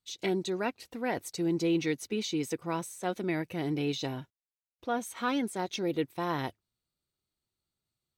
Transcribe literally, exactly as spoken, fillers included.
and direct threats to endangered species across South America and Asia, plus high in saturated fat.